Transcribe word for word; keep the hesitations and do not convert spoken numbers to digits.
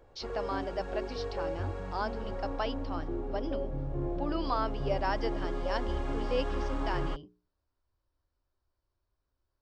ಶತಮಾನದ ಪ್ರತಿಷ್ಠಾನ ಆಧುನಿಕ ಪೈಥಾನ್ ವನ್ನು ಪುಳುಮಾವಿಯ ರಾಜಧಾನಿಯಾಗಿ ಉಲ್ಲೇಖಿಸುತ್ತಾನೆ.